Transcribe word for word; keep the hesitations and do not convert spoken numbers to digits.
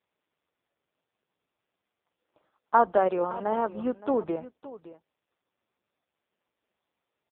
Одаренная в Ютубе.